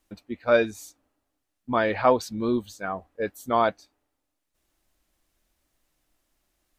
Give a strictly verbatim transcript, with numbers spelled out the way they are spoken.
because my house moves now. It's not